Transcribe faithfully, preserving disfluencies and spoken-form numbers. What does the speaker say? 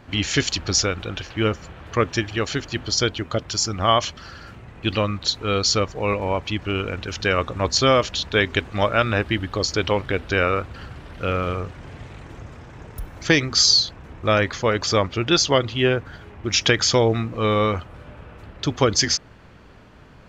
be fifty percent. And if you have productivity of fifty percent, you cut this in half. You don't uh, serve all our people, and if they are not served, they get more unhappy because they don't get their uh, things. Like, for example, this one here, which takes home uh, two point six